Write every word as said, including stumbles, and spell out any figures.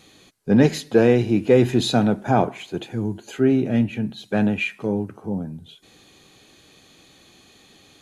The next day he gave his son a pouch that held three ancient Spanish gold coins.